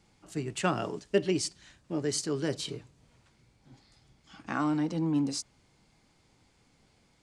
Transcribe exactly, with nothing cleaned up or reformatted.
For your child, at least while they still let you. Alan, I didn't mean to...